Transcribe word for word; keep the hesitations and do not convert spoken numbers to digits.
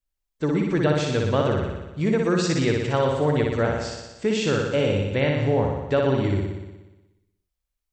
The Reproduction of Mothering. University of California Press. Fisher, A., Van Horn, W.